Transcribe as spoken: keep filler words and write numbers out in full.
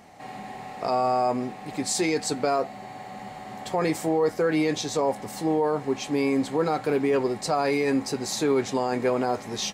Um, you can see it's about twenty-four, thirty inches off the floor, which means we're not going to be able to tie into the sewage line going out to the street.